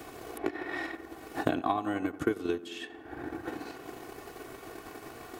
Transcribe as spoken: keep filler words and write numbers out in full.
an honor and a privilege